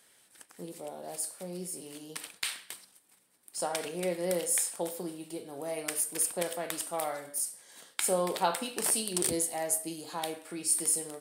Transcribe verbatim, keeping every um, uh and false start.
Libra, that's crazy. Sorry to hear this. Hopefully you're getting away. Let's, let's clarify these cards. So how people see you is as the High Priestess in